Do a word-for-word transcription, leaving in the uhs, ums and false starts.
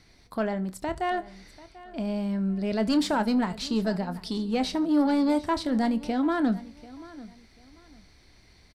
כולל מצפתל. לילדים שאוהבים להקשיב אגב, כי יש שם איורי רקע של דני קרמן.